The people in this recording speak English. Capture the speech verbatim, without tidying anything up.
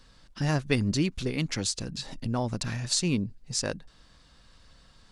"I have been deeply interested in all that I have seen," he said.